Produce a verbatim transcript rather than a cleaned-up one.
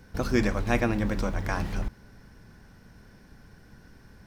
ก็คือเดี๋ยวคนไข้กำลังจะไปตรวจอาการครับ